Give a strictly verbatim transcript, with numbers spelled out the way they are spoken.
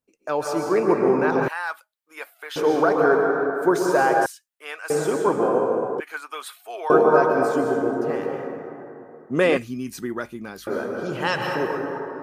L C Greenwood will now have the official record for sacks in a Super Bowl because of those four back in Super Bowl ten. Man, he needs to be recognized for that. He had four.